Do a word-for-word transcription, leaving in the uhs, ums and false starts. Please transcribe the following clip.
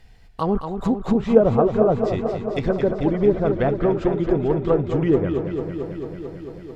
আমার খুব খুশি আর হালকা লাগছে। এখানকার পরিবেশ আর ব্যাকগ্রাউন্ড সঙ্গীতে মন প্রাণ জুড়িয়ে গেল।